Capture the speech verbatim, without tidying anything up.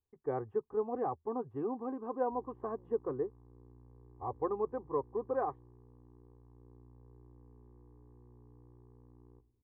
କାର୍ଯ୍ୟକ୍ରମରେ ଆପଣ ଯେଉଁଭଳି ଭାବେ ଆମକୁ ସାହାଯ୍ୟ କଲେ, ଆପଣ ମୋତେ ପ୍ରକୃତରେ